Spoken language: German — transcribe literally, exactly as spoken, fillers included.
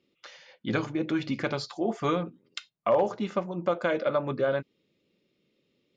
Jedoch wird durch die Katastrophe auch die Verwundbarkeit aller modernen